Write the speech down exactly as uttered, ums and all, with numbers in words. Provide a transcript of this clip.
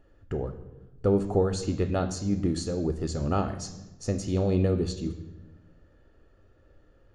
door, though of course he did not see you do so with his own eyes, since he only noticed you